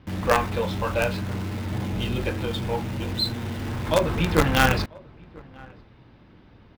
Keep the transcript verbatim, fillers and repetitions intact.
ground kills for that. You look at those smoke kills. Oh, the B thirty-nine is